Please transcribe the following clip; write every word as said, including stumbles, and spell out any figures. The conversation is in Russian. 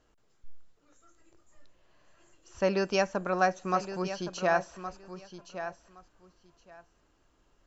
салют я собралась в москву сейчас